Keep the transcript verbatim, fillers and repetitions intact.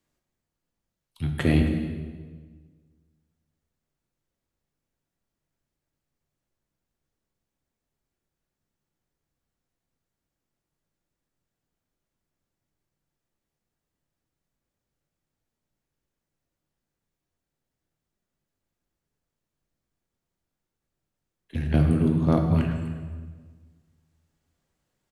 Ok, la bruja o el